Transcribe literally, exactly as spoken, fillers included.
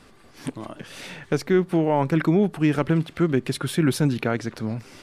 Ouais. Est-ce que, pour, en quelques mots, vous pourriez rappeler un petit peu bah, qu'est-ce que c'est le syndicat exactement ?